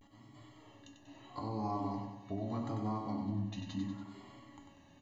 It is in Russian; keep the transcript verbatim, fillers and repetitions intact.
Lava, полата лава, мультики.